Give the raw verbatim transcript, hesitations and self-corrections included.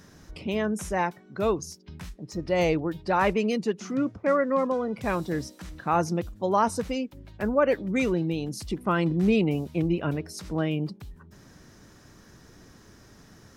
Cansack Ghost. And today we're diving into true paranormal encounters, cosmic philosophy, and what it really means to find meaning in the unexplained.